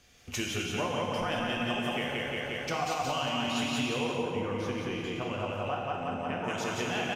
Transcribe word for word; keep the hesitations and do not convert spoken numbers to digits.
To the growing trend in healthcare, Josh Klein, C C O of New York City-based telehealth platform,